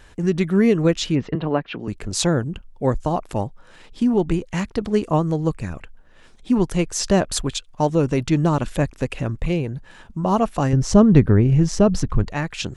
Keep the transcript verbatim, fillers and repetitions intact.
In the degree in which he is intellectually concerned or thoughtful, he will be actively on the lookout. He will take steps which, although they do not affect the campaign, modify in some degree his subsequent action.